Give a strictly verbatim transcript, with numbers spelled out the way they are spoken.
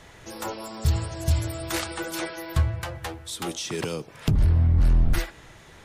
Switch it up.